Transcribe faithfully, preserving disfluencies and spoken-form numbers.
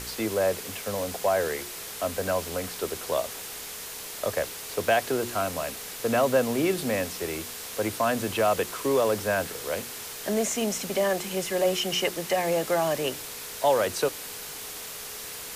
C-led internal inquiry on Bennell's links to the club. Okay, so back to the timeline. Bennell then leaves Man City, but he finds a job at Crewe Alexandra, right? And this seems to be down to his relationship with Dario Gradi. All right, so